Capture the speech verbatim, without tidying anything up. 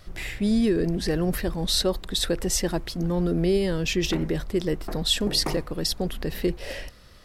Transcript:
Puis euh, nous allons faire en sorte que soit assez rapidement nommé un juge des libertés et de la détention, puisque cela correspond tout à fait